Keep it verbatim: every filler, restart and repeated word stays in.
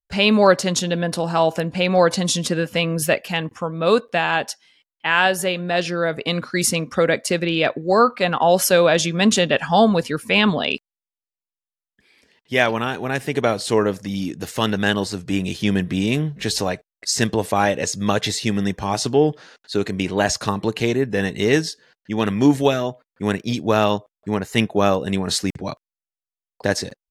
pay more attention to mental health and pay more attention to the things that can promote that as a measure of increasing productivity at work and also, as you mentioned, at home with your family. Yeah, when I when I think about sort of the the fundamentals of being a human being, just to like simplify it as much as humanly possible so it can be less complicated than it is, you want to move well, you want to eat well, you want to think well, and you want to sleep well. That's it.